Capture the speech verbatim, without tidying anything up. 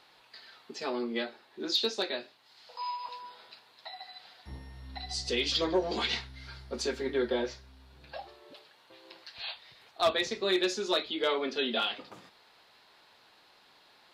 Let's see how long we got. This is just like a stage number one. Let's see if we can do it, guys. Oh, basically, this is like you go until you die.